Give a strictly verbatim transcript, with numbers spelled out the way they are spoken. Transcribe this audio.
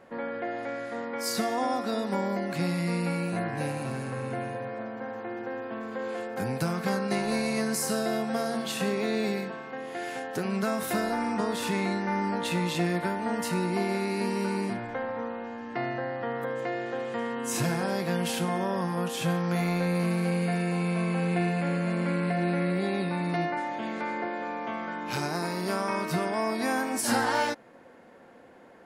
做个梦给你，等到看你颜色满起，等到分不清季节更替，才敢说着迷。还要多远才